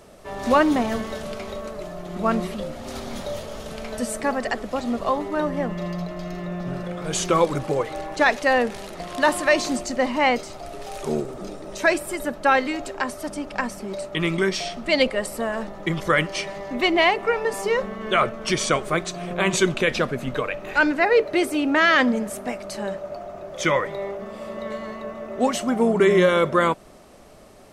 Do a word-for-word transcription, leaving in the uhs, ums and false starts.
One male, one female. Discovered at the bottom of Old Well Hill. Let's start with a boy. Jack Doe. Lacerations to the head. Oh. Traces of dilute acetic acid. In English? Vinegar, sir. In French? Vinaigre, monsieur? Oh, just salt, thanks. And some ketchup if you got it. I'm a very busy man, Inspector. Sorry. What's with all the uh, brown...